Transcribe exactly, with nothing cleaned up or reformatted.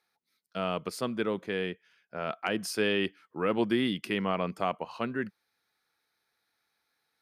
uh, but some did okay. Uh, I'd say Rebel D came out on top one hundred